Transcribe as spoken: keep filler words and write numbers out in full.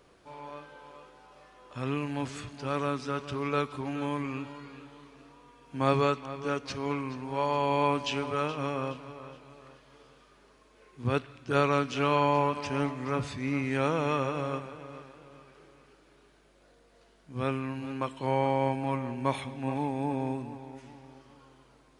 المفترضة لكم المودة الواجبة والدرجات الرفيعة والمقام المحمود